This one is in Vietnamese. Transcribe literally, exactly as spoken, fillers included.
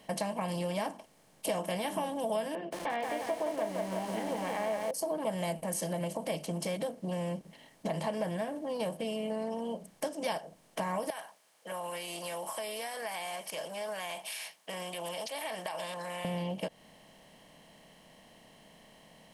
ở trong phòng nhiều nhất. Kiểu cảm giác không muốn ai tiếp xúc với mình, ví dụ mà ai tiếp xúc với mình này thật sự là mình không thể kiềm chế được bản thân mình á, nhiều khi tức giận, cáu giận, rồi nhiều khi á là, kiểu như là, ừm, dùng những cái hành động, kiểu